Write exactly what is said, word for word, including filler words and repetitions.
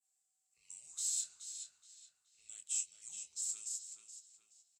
Мус начнем с